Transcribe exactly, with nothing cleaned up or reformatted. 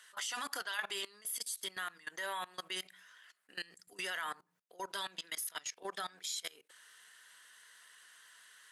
Akşama kadar beynimiz hiç dinlenmiyor. Devamlı bir uyaran, oradan bir mesaj, oradan bir şey.